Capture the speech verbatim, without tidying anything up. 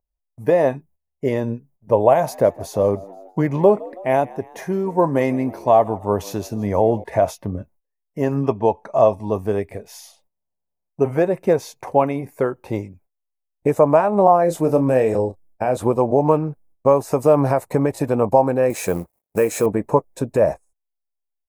Then, in the last episode, we looked at the two remaining clover verses in the Old Testament in the book of Leviticus. Leviticus twenty thirteen. If a man lies with a male, as with a woman, both of them have committed an abomination, they shall be put to death.